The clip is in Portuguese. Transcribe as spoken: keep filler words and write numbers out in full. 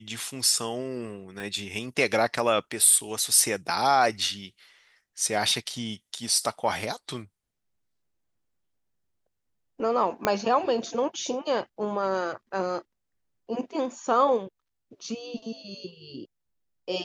de função, né, de reintegrar aquela pessoa à sociedade. Você acha que, que isso está correto? Não, não, mas realmente não tinha uma ah, intenção de